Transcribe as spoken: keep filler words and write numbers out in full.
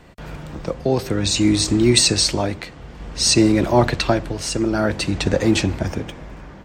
The authors use neusis like, seeing an archetypal similarity to the ancient method.